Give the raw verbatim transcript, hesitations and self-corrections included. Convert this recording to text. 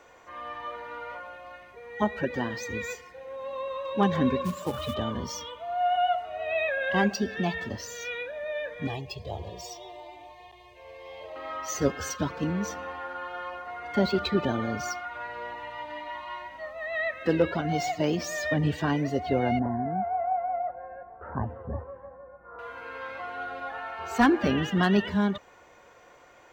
Opera glasses, one hundred forty dollars. Antique necklace, ninety dollars. Silk stockings, thirty-two dollars. The look on his face when he finds that you're a man, priceless. Some things money can't